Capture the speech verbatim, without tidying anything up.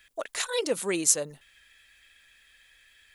What kind of reason?